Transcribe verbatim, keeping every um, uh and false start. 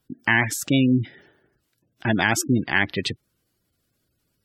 asking, I'm asking an actor to